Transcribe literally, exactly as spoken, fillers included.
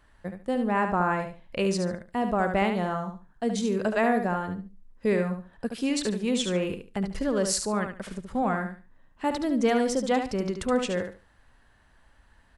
than Rabbi Azer Abarbanel, a Jew of Aragon, who, accused of usury and pitiless scorn for the poor, had been daily subjected to torture.